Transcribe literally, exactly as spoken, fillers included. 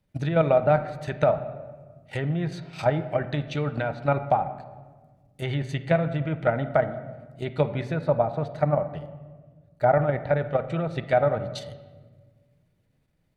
କେନ୍ଦ୍ରୀୟ ଲଦାଖ ସ୍ଥିତ Hemis high altitude national park ଏହି ଶିକାରଜୀବୀ ପ୍ରାଣୀ ପାଇଁ ଏକ ବିଶେଷ ବାସସ୍ଥାନ ଅଟେ କାରଣ ଏଠାରେ ପ୍ରଚୁର ଶିକାର ରହିଛି।